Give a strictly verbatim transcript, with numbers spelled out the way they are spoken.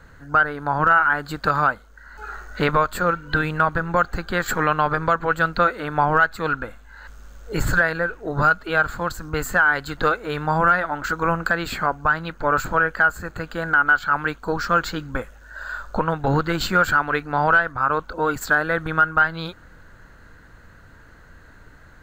একবার এই মহড়া আয়োজিত হয়। এবছর দুই নভেম্বর থেকে ষোলো নভেম্বর পর্যন্ত এই মহড়া চলবে। ইসরায়েলের উভাত এয়ারফোর্স বেসে আয়োজিত এই মহড়ায় অংশগ্রহণকারী সব বাহিনী পরস্পরের কাছে থেকে নানা সামরিক কৌশল শিখবে। কোনো বহুদেশীয় সামরিক মহড়ায় ভারত ও ইসরায়েলের বিমান বাহিনী